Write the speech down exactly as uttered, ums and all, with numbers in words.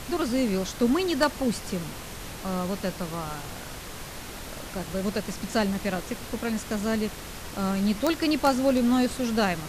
Дур заявил, что мы не допустим э, вот этого, как бы, вот этой специальной операции, как вы правильно сказали, э, не только не позволим, но и осуждаем.